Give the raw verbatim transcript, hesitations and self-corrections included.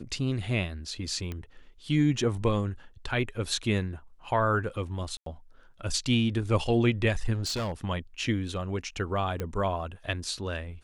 Seventeen hands he seemed, huge of bone, tight of skin, hard of muscle. A steed the holy Death himself might choose on which to ride abroad and slay.